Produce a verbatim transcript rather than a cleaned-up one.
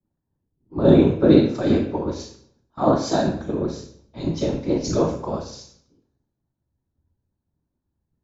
Marine Parade Fire Post, House and Close, and Champions Golf Course.